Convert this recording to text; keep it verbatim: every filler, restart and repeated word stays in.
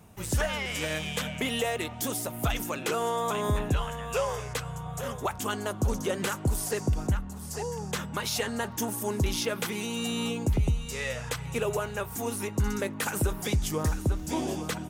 yeah. Be ready to survive alone. Watu wanakuja na kusepa, maisha natufundisha vingi, ila wanafunzi mmekaza vichwa.